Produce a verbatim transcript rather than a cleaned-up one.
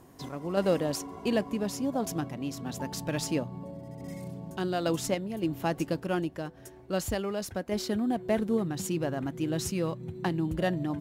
reguladores i l'activació dels mecanismes d'expressió. En la leucèmia limfàtica crònica, les cèl·lules pateixen una pèrdua massiva de metilació en un gran nombre